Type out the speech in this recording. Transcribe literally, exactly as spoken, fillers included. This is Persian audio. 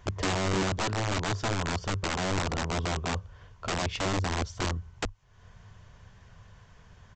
ترین مدل لباس مناسب برای مادر بزرگا، کالکشن زمستان.